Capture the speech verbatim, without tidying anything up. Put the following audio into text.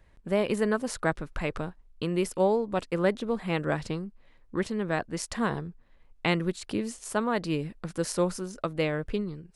There is another scrap of paper in this all but illegible handwriting written about this time, and which gives some idea of the sources of their opinions.